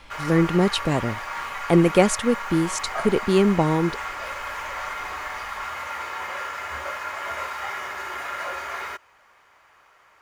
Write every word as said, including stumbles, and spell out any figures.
learned much better, and the Guestwick beast, could it be embalmed,